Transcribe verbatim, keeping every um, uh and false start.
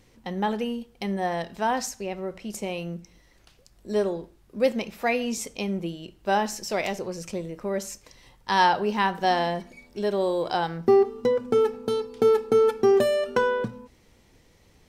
and melody. In the verse, we have a repeating little rhythmic phrase in the verse. Sorry, as it was, is clearly the chorus. Uh, we have the little... Um,